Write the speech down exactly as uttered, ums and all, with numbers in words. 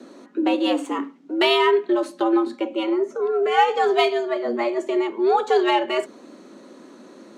belleza. Vean los tonos que tienen, son bellos, bellos, bellos, bellos. Tiene muchos verdes.